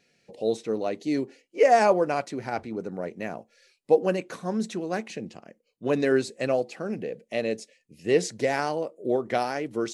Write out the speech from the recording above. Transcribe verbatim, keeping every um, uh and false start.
pollster like you, yeah, we're not too happy with him right now. But when it comes to election time, when there's an alternative and it's this gal or guy versus